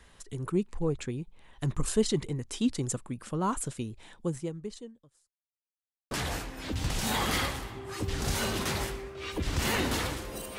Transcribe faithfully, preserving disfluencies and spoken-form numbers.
in Greek poetry and proficient in the teachings of Greek philosophy was the ambition of